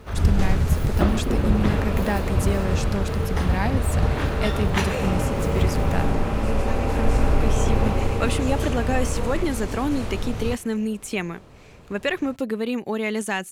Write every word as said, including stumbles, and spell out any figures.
что нравится, потому что именно когда ты делаешь то, что тебе нравится, это и будет приносить тебе результат. Спасибо. В общем, я предлагаю сегодня затронуть такие три основные темы. Во-первых, мы поговорим о реализации